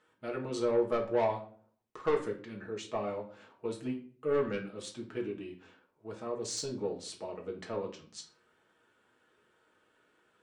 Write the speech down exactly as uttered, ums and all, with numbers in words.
Mademoiselle Vaubois, perfect in her style, was the ermine of stupidity, without a single spot of intelligence.